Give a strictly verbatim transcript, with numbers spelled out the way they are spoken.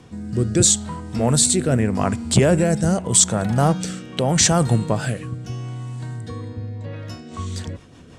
Buddhist monastery का निर्माण किया गया था, उसका नाम तोंगशा गुम्पा है।